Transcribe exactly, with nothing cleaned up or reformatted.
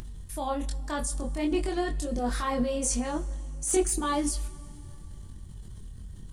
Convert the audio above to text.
Fault cuts perpendicular to the highways here, six miles